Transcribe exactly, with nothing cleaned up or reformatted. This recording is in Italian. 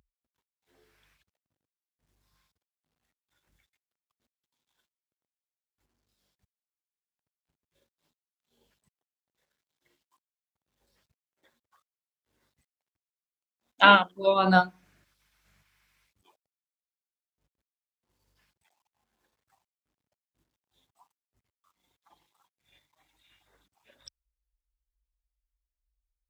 Ah, buona.